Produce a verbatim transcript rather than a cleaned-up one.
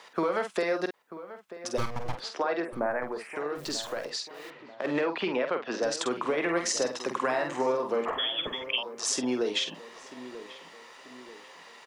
Whoever failed it, whoever failed them in the slightest manner was sure of disgrace, and no king ever possessed to a greater extent the grand royal virtue of dissimulation.